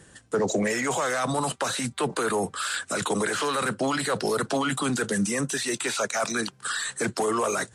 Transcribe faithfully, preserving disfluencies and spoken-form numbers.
pero con ellos hagámonos pasitos, pero al Congreso de la República, Poder Público Independiente, sí hay que sacarle el, el pueblo al acto.